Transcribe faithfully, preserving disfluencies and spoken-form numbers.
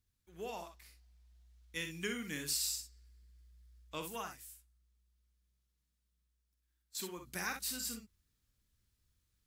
walk in newness of life. So what baptism